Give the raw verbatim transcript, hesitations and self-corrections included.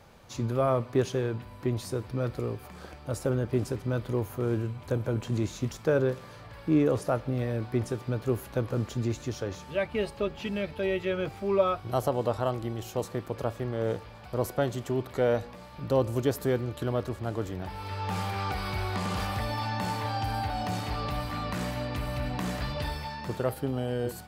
Ci dwa pierwsze pięćset metrów, następne pięćset metrów tempem trzydzieści cztery i ostatnie pięćset metrów tempem trzydzieści sześć. Jak jest odcinek, to jedziemy fulla. Na zawodach rangi mistrzowskiej potrafimy rozpędzić łódkę do dwudziestu jeden kilometrów na godzinę. Potrafimy